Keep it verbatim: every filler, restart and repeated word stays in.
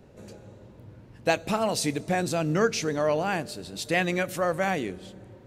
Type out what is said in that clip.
That policy depends on nurturing our alliances and standing up for our values.